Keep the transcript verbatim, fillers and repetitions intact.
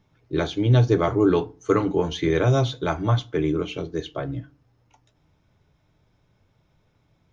Las minas de Barruelo fueron consideradas las más peligrosas de España.